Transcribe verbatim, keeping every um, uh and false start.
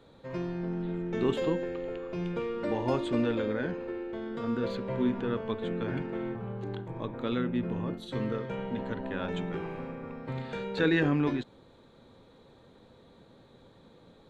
दोस्तों बहुत सुंदर लग रहा है, अंदर से पूरी तरह पक चुका है और कलर भी बहुत सुंदर निखर के आ चुका है। चलिए हम लोग